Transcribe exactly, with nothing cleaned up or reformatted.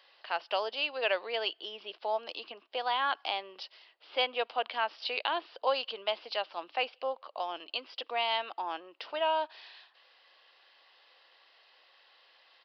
Castology. We've got a really easy form that you can fill out and send your podcast to us, or you can message us on Facebook, on Instagram, on Twitter.